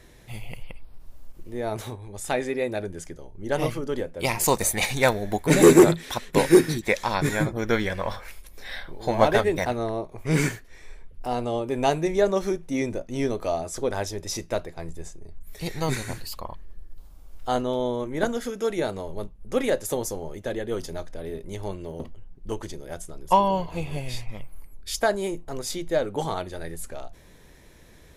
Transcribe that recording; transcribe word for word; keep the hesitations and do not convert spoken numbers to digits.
へへへ。で、あの、まあ、サイゼリアになるんですけど、ミラノ風ドリアってある、はい、いや、そうですね。いや、もう僕も今パッと聞いて、ああ、ミラノ風ドリアの本場かみたいな。あの、あの、で、なんでミラノ風って言うんだ、言うのか、そこで初めて知ったって感じですね。え、なんでなんですか？あの、ミラノ風ドリアの、まあ、ドリアってそもそもイタリア料理じゃなくて、あれ、日本の独自のやつなんですけど、あ、はいはいはい、下にあの敷いてあるご飯あるじゃないですか。